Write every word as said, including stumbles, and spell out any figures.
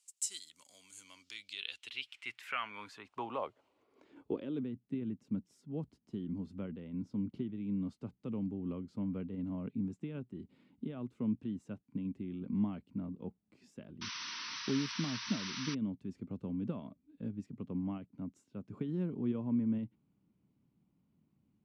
team om hur man bygger ett riktigt framgångsrikt bolag. Och Elevate är lite som ett SWAT-team hos Verdane som kliver in och stöttar de bolag som Verdane har investerat i. I allt från prissättning till marknad och sälj. Och just marknad, det är något vi ska prata om idag. Vi ska prata om marknadsstrategier och jag har med mig